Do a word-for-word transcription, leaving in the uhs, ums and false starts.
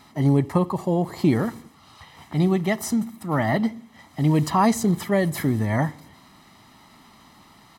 and you would poke a hole here, and you would get some thread, and you would tie some thread through there,